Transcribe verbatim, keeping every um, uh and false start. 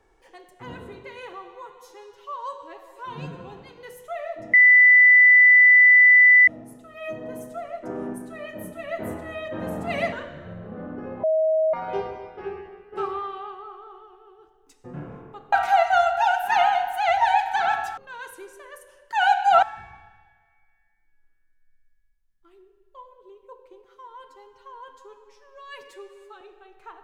And every day I watch and hope I find one in the street. Street, the street, street, street, street, the street. But, but I cannot dance, say, say like that. Nurse says, come on. I'm only looking hard and hard to try to find my cat.